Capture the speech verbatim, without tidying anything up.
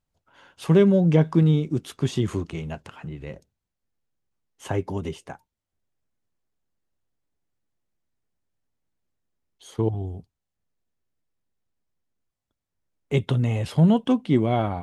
それも逆に美しい風景になった感じで、最高でした。そう。えっとね、その時は、